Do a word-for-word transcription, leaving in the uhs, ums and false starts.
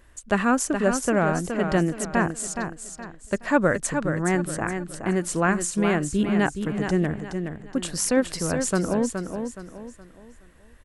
The house of L'Estorade had done its best. The cupboards had been ransacked, and its last man beaten up for the dinner, which was served to us on Old